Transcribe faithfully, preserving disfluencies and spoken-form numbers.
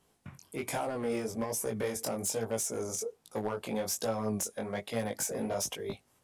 Economy is mostly based on services, the working of stones, and mechanics industry.